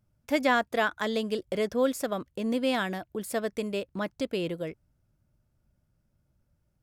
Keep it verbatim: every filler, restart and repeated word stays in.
രഥജാത്ര അല്ലെങ്കിൽ രഥോത്സവം എന്നിവയാണ് ഉത്സവത്തിന്റെ മറ്റ് പേരുകൾ.